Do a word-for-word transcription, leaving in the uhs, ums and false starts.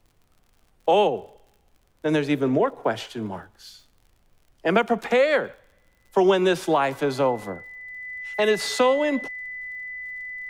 Oh, then there's even more question marks. Am I prepared for when this life is over? And it's so important